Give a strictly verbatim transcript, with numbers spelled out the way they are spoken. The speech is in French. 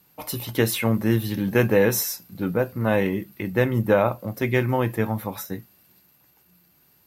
Les fortifications des villes d'Édesse, de Batnae et d'Amida ont également été renforcées.